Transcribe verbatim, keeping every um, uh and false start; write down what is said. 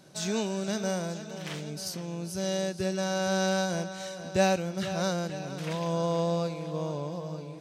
جون من میسوزه دلم در محل وای وای